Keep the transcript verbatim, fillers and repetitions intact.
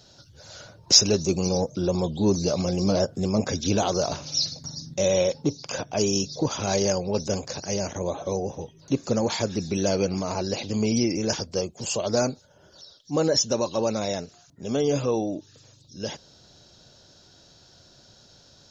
isla degno lama guud ama nimanka jilacda ah ee dibka ay ku hayaan wadanka ayaan rabaa xoogaho dibkana waxa dib bilaabeen ma aha lixdameeyay ilaa hadda ay ku socdaan mana isdaba qabanayaan niman yahow